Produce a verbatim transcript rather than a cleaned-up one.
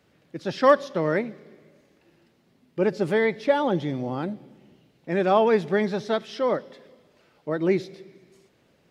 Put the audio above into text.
It's a short story, but it's a very challenging one, and it always brings us up short, or at least